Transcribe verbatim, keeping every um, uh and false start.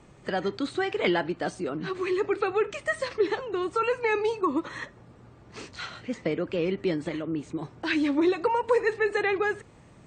entrado tu suegra en la habitación. Abuela, por favor, ¿qué estás hablando? Solo es mi amigo. Espero que él piense lo mismo. Ay, abuela, ¿cómo puedes pensar algo así?